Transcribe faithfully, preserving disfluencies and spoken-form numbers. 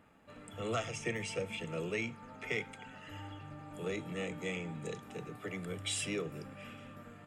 The last interception, a late pick late in that game that, that pretty much sealed it.